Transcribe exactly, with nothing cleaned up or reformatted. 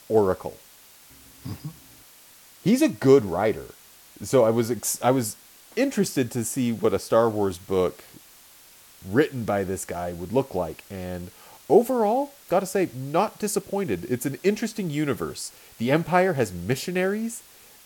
Oracle. Mm-hmm. He's a good writer. So I was ex- I was interested to see what a Star Wars book written by this guy would look like. And overall, gotta say, not disappointed. It's an interesting universe. The Empire has missionaries.